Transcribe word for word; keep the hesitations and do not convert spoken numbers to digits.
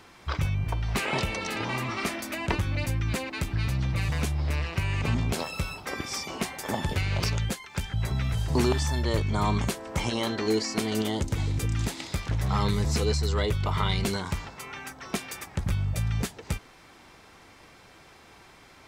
Loosened it, now I'm hand loosening it. Um, and so this is right behind the